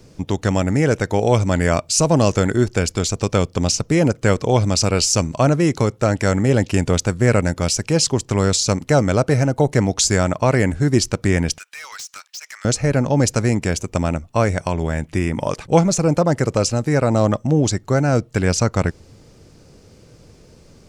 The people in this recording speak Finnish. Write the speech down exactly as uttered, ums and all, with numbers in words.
tukemaan Mieleteko-ohjelman ja Savonaltojen yhteistyössä toteuttamassa Pienet teot -ohjelmasarjassa aina viikoittain käyn mielenkiintoisten vieraiden kanssa keskustelua, jossa käymme läpi heidän kokemuksiaan arjen hyvistä pienistä teoista sekä myös heidän omista vinkkeistä tämän aihealueen tiimoilta. Ohjelmasarjan tämänkertaisena vieraana on muusikko ja näyttelijä Sakari.